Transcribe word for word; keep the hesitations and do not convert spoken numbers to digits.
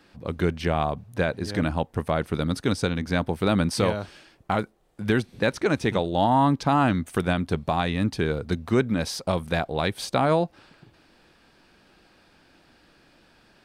a good job that is yeah. going to help provide for them. It's going to set an example for them. And so yeah. are, there's that's going to take a long time for them to buy into the goodness of that lifestyle.